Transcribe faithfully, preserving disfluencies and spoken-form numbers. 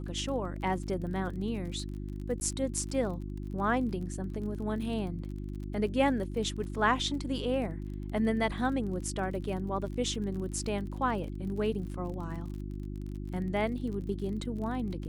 ashore, as did the mountaineers, but stood still, winding something with one hand. And again the fish would flash into the air, and then that humming would start again while the fisherman would stand quiet and waiting for a while. And then he would begin to wind again.